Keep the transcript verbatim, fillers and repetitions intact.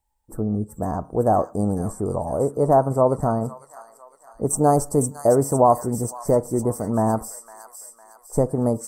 between each map without any issue at all. It, it happens all the time. It's nice to every so often just check your different maps, check and make